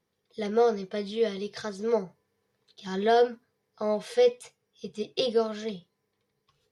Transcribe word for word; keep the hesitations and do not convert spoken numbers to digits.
La mort n'est pas due à l'écrasement, car l'homme a en fait été égorgé.